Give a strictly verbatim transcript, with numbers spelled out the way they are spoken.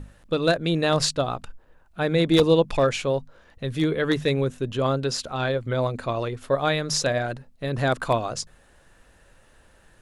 But let me now stop. I may be a little partial, and view everything with the jaundiced eye of melancholy, for I am sad, and have cause.